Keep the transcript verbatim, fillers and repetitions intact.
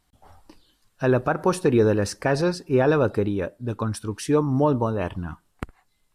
A la part posterior de les cases hi ha la vaqueria, de construcció molt moderna.